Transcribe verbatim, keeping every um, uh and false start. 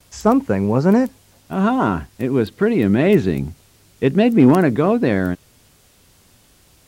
something, wasn't it? Uh-huh. It was pretty amazing. It made me want to go there.